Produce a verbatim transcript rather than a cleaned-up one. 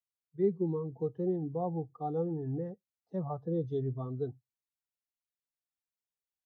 Bêguman gotinên bav û kalanên me tev hatine ceribandin